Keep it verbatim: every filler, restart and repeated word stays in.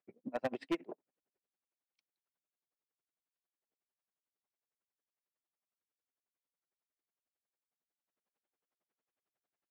nggak sampai segitu.